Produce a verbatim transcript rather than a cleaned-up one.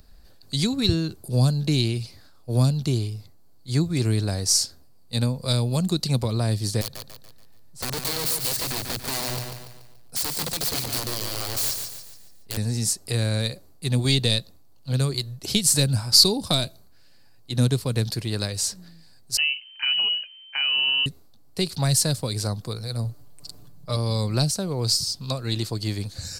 You will one day, one day, you will realize, you know, uh, one good thing about life is that it's, uh, in a way that, you know, it hits them so hard in order for them to realize. So, take myself for example, you know, uh, last time I was not really forgiving.